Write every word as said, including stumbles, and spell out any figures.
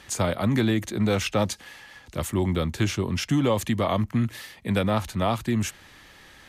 Polizei angelegt in der Stadt. Da flogen dann Tische und Stühle auf die Beamten. In der Nacht nach dem